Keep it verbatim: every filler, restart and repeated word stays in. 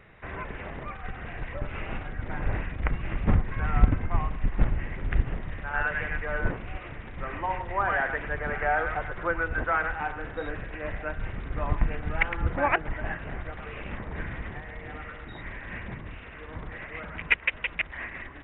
They're going to go at the Quinlan Designer Outlet Village. Yes, that's rolling round the back. What?